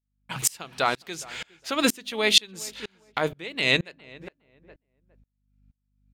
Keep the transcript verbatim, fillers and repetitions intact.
sometimes, because some of the situations I've been in,